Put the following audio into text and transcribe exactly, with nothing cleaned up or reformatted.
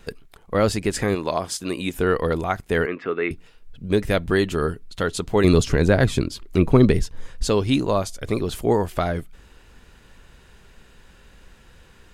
or else it gets kind of lost in the ether or locked there until they make that bridge or start supporting those transactions in Coinbase. So he lost, I think it was four or five